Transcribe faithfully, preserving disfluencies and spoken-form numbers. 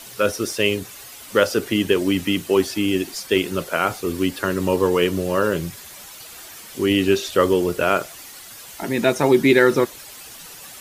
that's the same recipe that we beat Boise State in the past, was we turned them over way more, and we just struggled with that. I mean, that's how we beat Arizona.